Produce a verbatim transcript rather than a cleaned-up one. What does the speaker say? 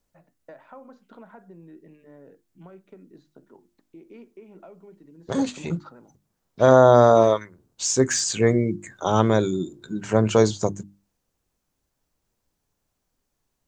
حاول مثلا تقنع حد ان ان مايكل از ذا جوت. ايه ايه الارجيومنت اللي بالنسبه لك ماشي. ممكن تستخدمه؟ آه سكس رينج عمل الفرانشايز بتاعت